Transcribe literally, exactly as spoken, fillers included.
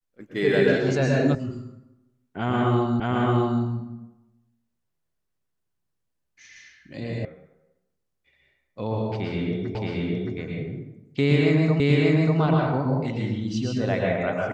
Ok, Pero, dale. o sea, no. am, am, eh, ok, ok, ok. ¿Qué evento, qué evento marcó el inicio de la Guerra Fría?